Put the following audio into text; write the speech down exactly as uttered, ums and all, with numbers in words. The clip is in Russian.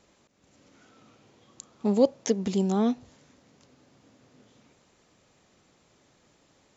вот ты блин а